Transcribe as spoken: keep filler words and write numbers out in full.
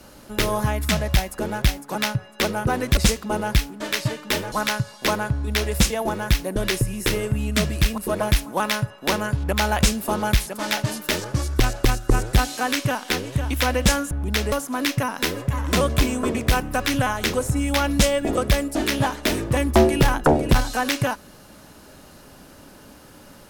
No height for the kites, gonna, gonna, gonna. Man, they shake mana, we know they shake mana. Wanna, wanna, we know they fear wanna. They know they see say we no be in for that. Wanna, wanna, them all are informants, them all are informants. Kalika, if I the dance, we know the boss manika. Low-key, we be caterpillar. You go see one day, we go ten to killer, ten to killer. Kalika.